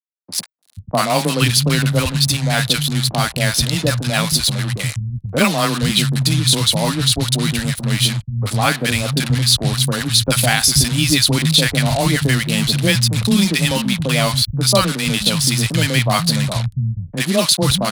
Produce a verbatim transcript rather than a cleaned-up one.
Find all the latest player development team matchups, news, podcasts, and in-depth analysis on every game. BetOnline remains your continued source for all your sports wagering information, with live betting up to the minute scores for every sport. The fastest and easiest way to check in on all your favorite games and events, including the M L B playoffs, the start of the N H L season, M M A, boxing, and golf. And if you love sports podcasts,